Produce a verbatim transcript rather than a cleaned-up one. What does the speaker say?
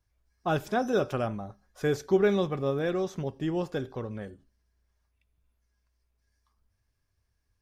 Al final de la trama, se descubren los verdaderos motivos del coronel.